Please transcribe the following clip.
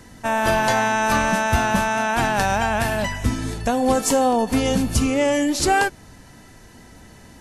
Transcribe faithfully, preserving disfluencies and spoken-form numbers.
当我走遍天山